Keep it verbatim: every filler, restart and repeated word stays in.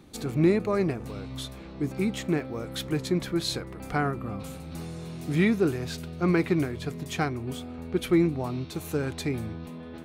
of nearby networks, with each network split into a separate paragraph. View the list and make a note of the channels between one to thirteen.